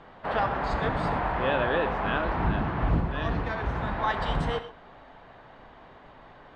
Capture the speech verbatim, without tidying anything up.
Travel strips. Yeah, there is now, isn't there? Yeah. Go through Y G T.